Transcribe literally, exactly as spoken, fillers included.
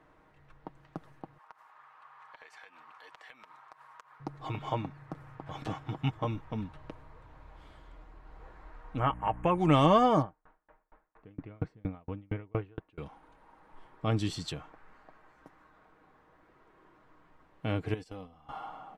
험험 험험험험. 아, 아빠구나. 땡땡 학생 아버님이라고 하셨죠. 앉으시죠. 아, 그래서